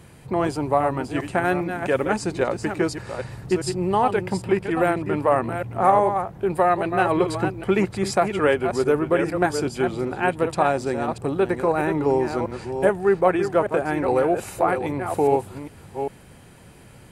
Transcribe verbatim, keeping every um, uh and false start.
noise environment, you can get a message out because it's not a completely random environment. Our environment now looks completely saturated with everybody's messages and advertising and political angles, and everybody's got their angle. They're all fighting for